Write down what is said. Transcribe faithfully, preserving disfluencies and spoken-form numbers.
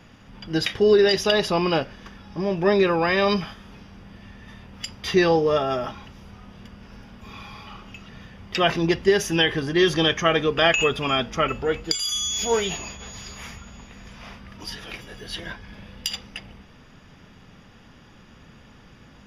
this pulley, they say. So I'm gonna I'm gonna bring it around till uh, till I can get this in there, because it is gonna try to go backwards when I try to break this free. Let's see if I can do this here.